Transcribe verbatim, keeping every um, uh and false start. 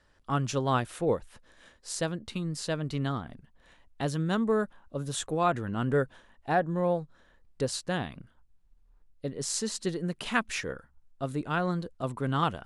On July fourth, seventeen seventy-nine, as a member of the squadron under Admiral d'Estaing, it assisted in the capture of the island of Grenada.